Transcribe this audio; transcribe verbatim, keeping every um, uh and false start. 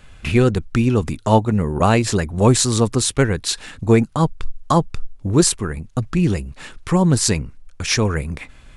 Hear the peal of the organ arise like voices of the spirits, going up, up, whispering, appealing, promising, assuring.